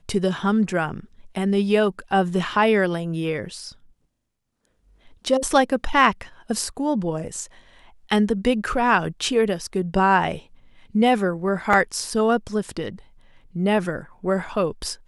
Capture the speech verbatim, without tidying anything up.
to the humdrum and the yoke of the hireling years. Just like a pack of schoolboys, and the big crowd cheered us goodbye. Never were hearts so uplifted, never were hopes